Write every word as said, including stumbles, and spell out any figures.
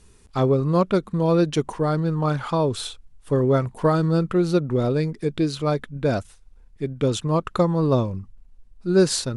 I will not acknowledge a crime in my house, for when crime enters a dwelling, it is like death. It does not come alone. Listen,